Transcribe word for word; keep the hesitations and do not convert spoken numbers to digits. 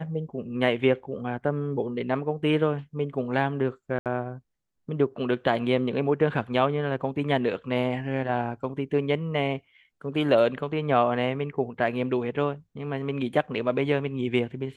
mình cũng nhảy việc cũng à, tầm bốn đến năm công ty rồi, mình cũng làm được à, mình được cũng được trải nghiệm những cái môi trường khác nhau như là công ty nhà nước nè, rồi là công ty tư nhân nè, công ty lớn, công ty nhỏ nè, mình cũng trải nghiệm đủ hết rồi. Nhưng mà mình nghĩ chắc nếu mà bây giờ mình nghỉ việc thì mình